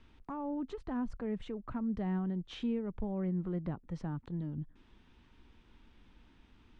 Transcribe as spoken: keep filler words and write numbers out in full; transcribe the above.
Oh, just ask her if she'll come down and cheer a poor invalid up this afternoon.